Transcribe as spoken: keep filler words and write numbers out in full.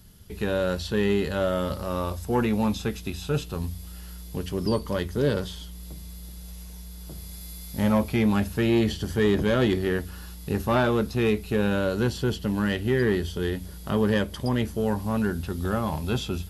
Uh, say uh, a forty-one sixty system, which would look like this, and okay, my phase to phase value here, if I would take uh, this system right here, you see, I would have twenty-four hundred to ground. This is